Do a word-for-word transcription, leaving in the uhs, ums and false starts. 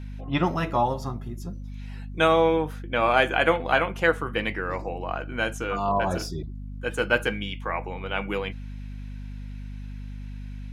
You don't like olives on pizza? No, no, I, I don't. I don't care for vinegar a whole lot, and that's a. Oh, that's I a, see. That's a that's a me problem, and I'm willing.